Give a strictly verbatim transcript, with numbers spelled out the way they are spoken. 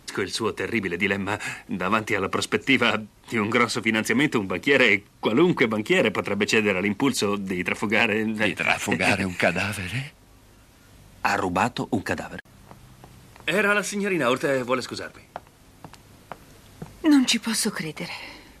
Il suo terribile dilemma davanti alla prospettiva di un grosso finanziamento, un banchiere, qualunque banchiere, potrebbe cedere all'impulso di trafugare... Di trafugare un cadavere? Ha rubato un cadavere. Era la signorina Holt, vuole scusarmi. Non ci posso credere.